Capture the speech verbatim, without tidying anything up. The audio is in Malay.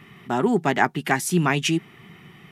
baru pada aplikasi MyJP.